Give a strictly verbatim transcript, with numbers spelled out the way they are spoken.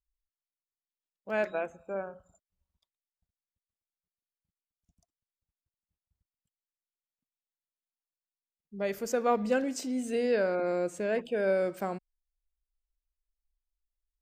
Ouais, bah c'est ça. Bah, il faut savoir bien l'utiliser. euh, c'est vrai que, enfin,